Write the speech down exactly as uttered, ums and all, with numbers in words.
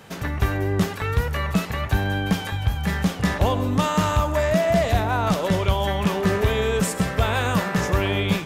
On my